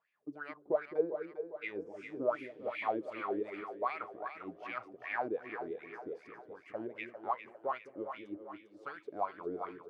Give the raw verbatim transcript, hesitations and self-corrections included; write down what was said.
is like pushing the five-star rating on Spotify. They just added audio assistance. We're trying to get out in front of the search algorithm.